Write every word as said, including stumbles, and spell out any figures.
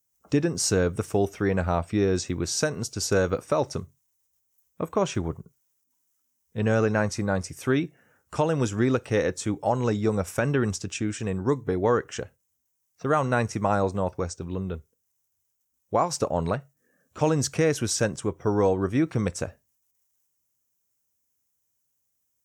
didn't serve the full three and a half years he was sentenced to serve at Feltham? Of course you wouldn't. In early nineteen ninety-three, Colin was relocated to Onley Young Offender Institution in Rugby, Warwickshire. It's around ninety miles northwest of London. Whilst at Onley, Colin's case was sent to a parole review committee.